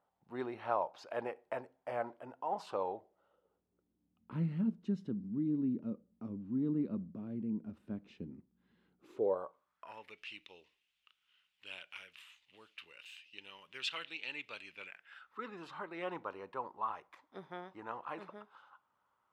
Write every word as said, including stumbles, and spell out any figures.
really helps. And it and and and also, I have just a really a, a really abiding affection for all the people that I've worked with. You know, there's hardly anybody that I, really there's hardly anybody I don't like. Mm-hmm. You know, I mm-hmm.